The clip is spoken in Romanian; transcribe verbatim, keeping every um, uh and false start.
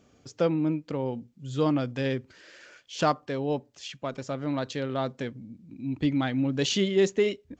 stăm într-o zonă de șapte opt și poate să avem la celelalte un pic mai mult, deși este